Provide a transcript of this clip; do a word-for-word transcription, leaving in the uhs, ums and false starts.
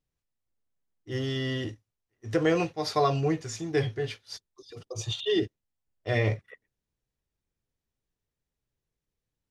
E, e também eu não posso falar muito assim, de repente, se você for assistir, é,